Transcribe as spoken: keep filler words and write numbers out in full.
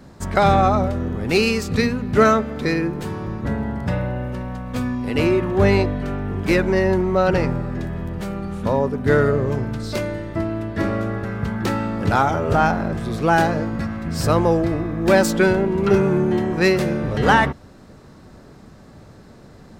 Car when he's too drunk to, and he'd wink and give me money for the girls. And our lives was like some old western movie, like